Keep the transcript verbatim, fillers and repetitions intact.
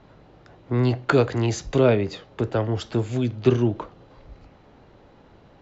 никак не исправить потому что вы друг